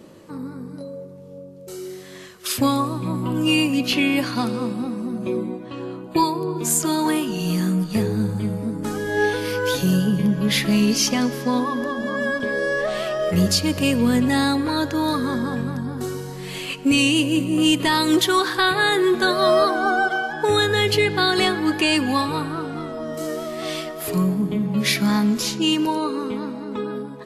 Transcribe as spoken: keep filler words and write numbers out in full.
风雨之后无所谓悠悠，萍水相逢，你却给我那么多。你挡住寒冬，温暖只保留给我，风霜寂寞。